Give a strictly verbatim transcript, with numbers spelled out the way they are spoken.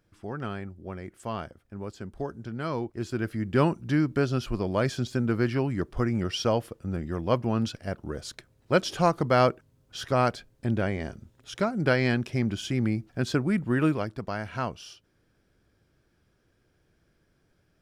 four nine one eight five. And what's important to know is that if you don't do business with a licensed individual, you're putting yourself and the, your loved ones at risk. Let's talk about Scott and Diane. Scott and Diane came to see me and said, we'd really like to buy a house.